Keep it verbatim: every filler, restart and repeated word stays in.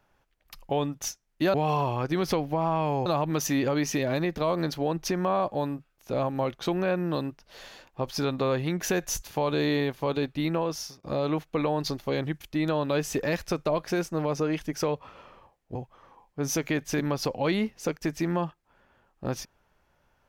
Und ja, wow, die immer so, wow. Dann haben wir sie, habe ich sie eingetragen ins Wohnzimmer und da haben wir halt gesungen und habe sie dann da hingesetzt vor die, vor die Dinos, äh, Luftballons und vor ihren Hüpfdino und da ist sie echt so da gesessen und war so richtig so, oh. Und dann sagt jetzt immer so, oi, sagt sie jetzt immer. Und dann